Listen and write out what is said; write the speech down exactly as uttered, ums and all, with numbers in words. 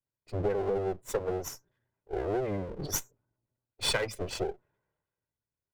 can get away with some of this really just shiesty shit.